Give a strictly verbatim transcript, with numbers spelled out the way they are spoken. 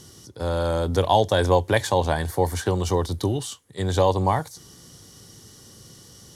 uh, er altijd wel plek zal zijn voor verschillende soorten tools in dezelfde markt.